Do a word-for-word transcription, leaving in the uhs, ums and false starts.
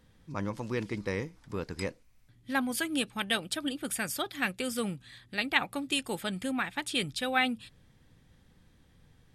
mà nhóm phóng viên kinh tế vừa thực hiện. Là một doanh nghiệp hoạt động trong lĩnh vực sản xuất hàng tiêu dùng, lãnh đạo Công ty Cổ phần Thương mại Phát triển Châu Anh